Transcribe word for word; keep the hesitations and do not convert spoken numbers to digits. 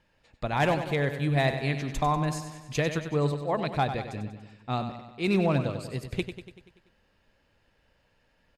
But I don't care if you had Andrew Thomas, Jedrick Wills, or Mekhi Becton. Um, any one of those. It's pick